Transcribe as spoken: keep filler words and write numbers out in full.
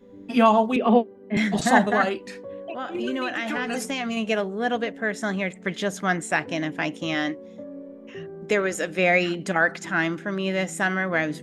Y'all, we all saw the light. Well, you know what? I have to say, I'm going to get a little bit personal here for just one second, if I can. There was a very dark time for me this summer where I was